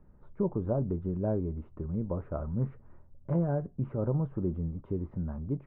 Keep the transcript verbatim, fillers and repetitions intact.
çok özel beceriler geliştirmeyi başarmış. Eğer iş arama sürecinin içerisinden geç